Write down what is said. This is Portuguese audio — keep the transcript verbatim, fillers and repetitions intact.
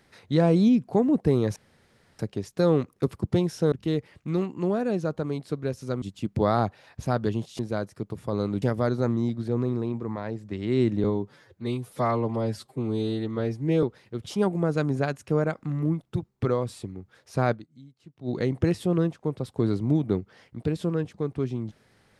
E aí, como tem essa essa questão, eu fico pensando que não, não era exatamente sobre essas amizades, de tipo, ah, sabe, a gente tinha amizades que eu tô falando, tinha vários amigos, eu nem lembro mais dele, eu nem falo mais com ele, mas, meu, eu tinha algumas amizades que eu era muito próximo, sabe? E, tipo, é impressionante quanto as coisas mudam, impressionante quanto hoje em dia.